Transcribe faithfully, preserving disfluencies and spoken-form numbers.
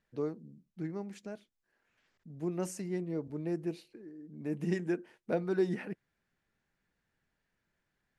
Do- duymamışlar. Bu nasıl yeniyor? Bu nedir? e, Ne değildir? Ben böyle yer